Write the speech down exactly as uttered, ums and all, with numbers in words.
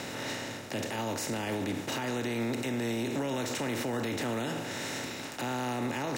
that Alex and I will be piloting in the Rolex twenty-four Daytona. Um, Alex